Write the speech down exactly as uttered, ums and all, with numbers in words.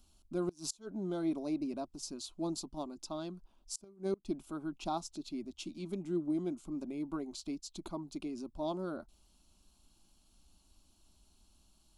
There was a certain married lady at Ephesus once upon a time, so noted for her chastity that she even drew women from the neighboring states to come to gaze upon her.